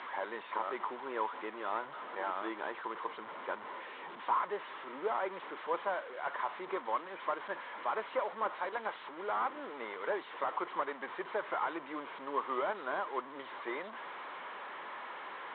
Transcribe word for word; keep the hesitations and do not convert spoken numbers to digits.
Herrlich. Kaffeekuchen ja auch genial. Ja. Deswegen eigentlich komme ich trotzdem gern. War das früher eigentlich, bevor es ja Kaffee gewonnen ist, war das, eine, war das ja auch mal zeitlanger Schuhladen? Nee, oder? Ich frage kurz mal den Besitzer für alle, die uns nur hören, ne, und nicht sehen.